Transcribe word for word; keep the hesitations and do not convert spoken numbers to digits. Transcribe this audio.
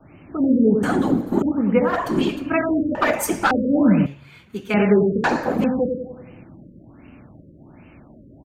disponibilizando um curso gratuito para quem participar do E N E. E quero deixar o convite